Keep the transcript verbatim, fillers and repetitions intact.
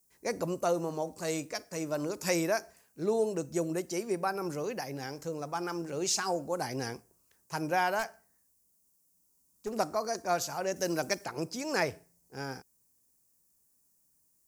Cái cụm từ mà một thì, cách thì và nửa thì đó luôn được dùng để chỉ vì ba năm rưỡi đại nạn, thường là ba năm rưỡi sau của đại nạn. Thành ra đó chúng ta có cái cơ sở để tin là cái trận chiến này à,